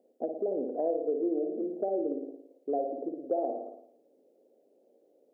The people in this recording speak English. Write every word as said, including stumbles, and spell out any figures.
I flung out of the room in silence, like it is dark.